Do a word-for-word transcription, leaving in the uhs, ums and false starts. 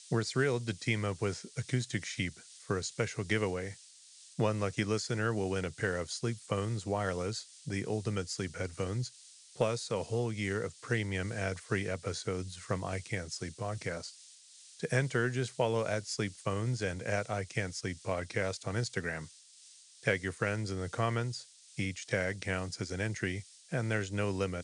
We're thrilled to team up with Acoustic Sheep for a special giveaway. One lucky listener will win a pair of SleepPhones Wireless, the ultimate sleep headphones, plus a whole year of premium ad-free episodes from I Can't Sleep Podcast. To enter, just follow at SleepPhones and at I Can't Sleep Podcast on Instagram. Tag your friends in the comments. Each tag counts as an entry, and there's no limit